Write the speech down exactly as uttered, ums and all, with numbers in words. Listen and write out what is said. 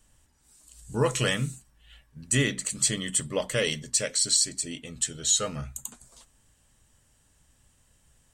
Brooklyn did continue to blockade the Texas city into the summer.